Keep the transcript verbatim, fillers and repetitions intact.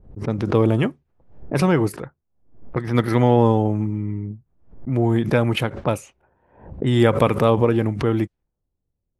durante todo el año. Eso me gusta, porque siento que es como mm, muy, te da mucha paz. Y apartado por allá en un pueblito.